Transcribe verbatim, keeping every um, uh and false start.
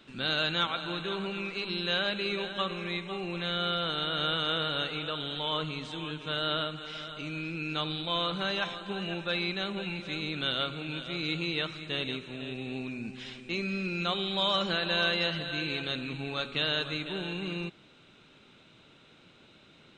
ما نعبدهم إلا ليقربونا إلى الله زلفى إن الله يحكم بينهم فيما هم فيه يختلفون إن الله لا يهدي من هو كاذب